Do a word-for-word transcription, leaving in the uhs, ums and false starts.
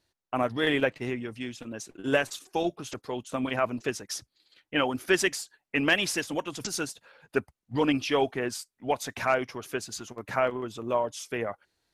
and I'd really like to hear your views on this, less focused approach than we have in physics. You know, in physics, in many systems, what does a physicist, the running joke is, what's a cow to a physicist? Well, a cow is a large sphere.